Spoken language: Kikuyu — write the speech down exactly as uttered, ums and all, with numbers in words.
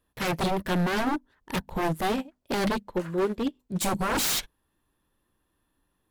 Catherine Kamau, Akothee, Eric Omondi, Njugush,